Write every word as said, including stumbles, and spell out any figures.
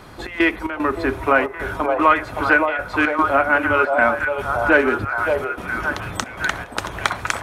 year commemorative play, and we'd like to present that to uh, Andy Miller's now. David.